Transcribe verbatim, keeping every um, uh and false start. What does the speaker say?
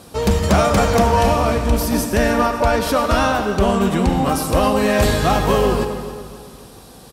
Cada cowboy do sistema apaixonado, dono de uma só mulher, lavou